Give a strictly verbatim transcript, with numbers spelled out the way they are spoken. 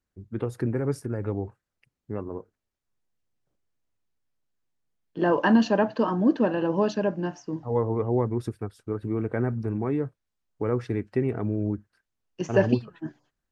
بتوع اسكندريه بس اللي هيجابوها. يلا بقى. لو انا شربته اموت ولا لو هو شرب نفسه؟ هو هو هو بيوصف نفسه دلوقتي، بيقول لك انا ابن الميه ولو شربتني اموت. انا هموت. السفينة.